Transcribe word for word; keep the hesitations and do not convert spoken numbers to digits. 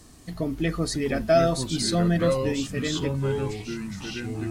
Complejos hidratados isómeros de diferente